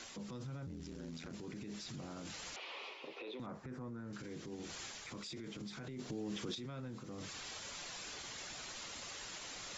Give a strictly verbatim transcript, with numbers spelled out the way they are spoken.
어떤 사람인지는 잘 모르겠지만 대중 앞에서는 그래도 격식을 좀 차리고 조심하는 그런